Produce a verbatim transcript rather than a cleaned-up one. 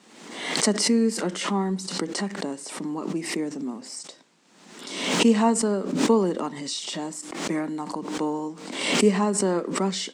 Tattoos are charms to protect us from what we fear the most. He has a bullet on his chest, bare-knuckled bull. He has a rush